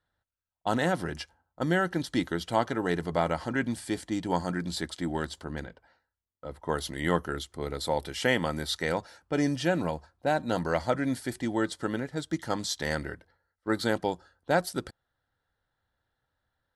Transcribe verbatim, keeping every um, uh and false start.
On average, American speakers talk at a rate of about one hundred fifty to one hundred sixty words per minute. Of course, New Yorkers put us all to shame on this scale, but in general, that number, one hundred fifty words per minute, has become standard. For example, that's the